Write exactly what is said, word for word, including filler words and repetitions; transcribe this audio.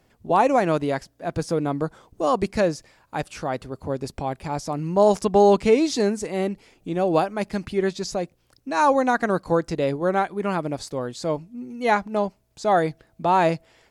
Why do I know the ex- episode number? Well, because I've tried to record this podcast on multiple occasions, and you know what? My computer's just like, no, we're not going to record today. We're not. We don't have enough storage. So yeah, no, sorry, bye.